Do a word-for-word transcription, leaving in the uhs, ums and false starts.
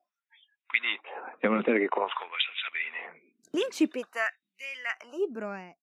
Quindi è una terra che conosco abbastanza bene. L'incipit del libro è: